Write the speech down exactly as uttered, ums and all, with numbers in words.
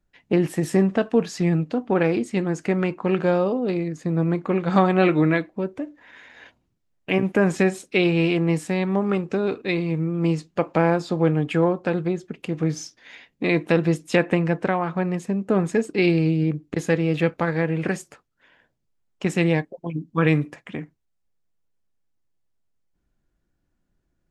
El sesenta por ciento por ahí, si no es que me he colgado, eh, si no me he colgado en alguna cuota. Entonces, eh, en ese momento, eh, mis papás, o bueno, yo tal vez, porque pues eh, tal vez ya tenga trabajo en ese entonces, eh, empezaría yo a pagar el resto, que sería como el cuarenta, creo.